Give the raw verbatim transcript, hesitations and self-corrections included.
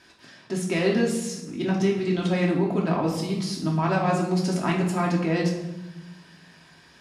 des Geldes, je nachdem wie die notarielle Urkunde aussieht. Normalerweise muss das eingezahlte Geld